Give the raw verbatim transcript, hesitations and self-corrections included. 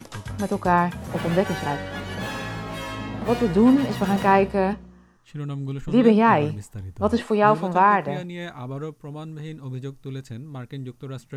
met elkaar op ontdekkingsreis. Wat we doen is we gaan kijken, wie ben jij? Wat is voor jou van waarde?